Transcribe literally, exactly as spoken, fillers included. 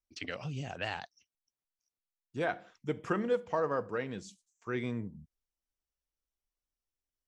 to go, oh yeah, that. Yeah. The primitive part of our brain is frigging